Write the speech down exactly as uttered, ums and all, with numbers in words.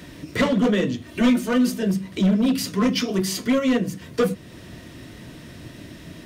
pilgrimage, doing, for instance, a unique spiritual experience. The